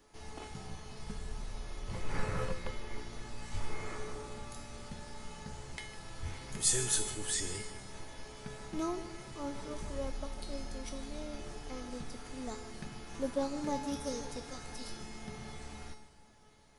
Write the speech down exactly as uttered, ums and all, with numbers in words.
Tu sais où se trouve Ciri? Non, un jour je lui ai apporté le déjeuner, elle n'était plus là. Le baron m'a dit qu'elle était partie.